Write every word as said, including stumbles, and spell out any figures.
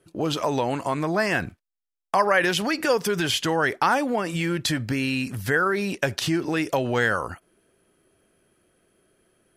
was alone on the land. All right, as we go through this story, I want you to be very acutely aware